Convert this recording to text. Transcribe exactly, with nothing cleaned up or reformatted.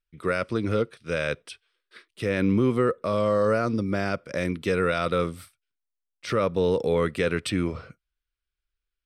grappling hook that can move her around the map and get her out of trouble or get her to